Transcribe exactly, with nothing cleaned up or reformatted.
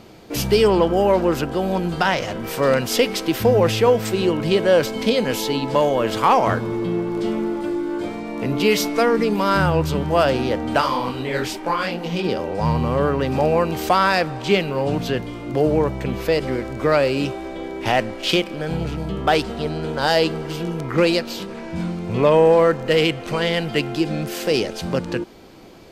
Still, the war was a-going bad, for in sixty-four, Schofield hit us Tennessee boys hard. And just thirty miles away at dawn near Spring Hill on early morn, five generals that wore Confederate gray had chitlins and bacon and eggs and grits. Lord, they'd planned to give 'em fits, but the